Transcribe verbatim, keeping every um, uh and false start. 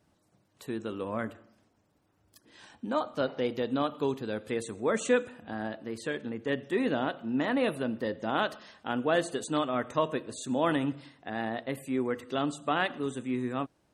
to the Lord. Not that they did not go to their place of worship. Uh, they certainly did do that. Many of them did that. And whilst it's not our topic this morning, uh, if you were to glance back, those of you who have